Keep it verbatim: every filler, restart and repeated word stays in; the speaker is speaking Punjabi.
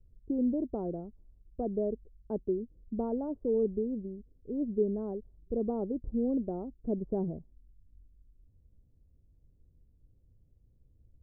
ਕੇਂਦਰਪਾੜਾ, ਭਦਰਕ ਅਤੇ ਬਾਲਾਸੋਰ ਦੇ ਵੀ ਇਸ ਦੇ ਨਾਲ ਪ੍ਰਭਾਵਿਤ ਹੋਣ ਦਾ ਖਦਸ਼ਾ ਹੈ।